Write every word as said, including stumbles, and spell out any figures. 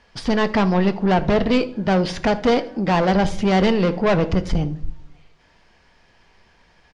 Dozenaka molekula berri dauzkate galaraziaren lekua betetzen.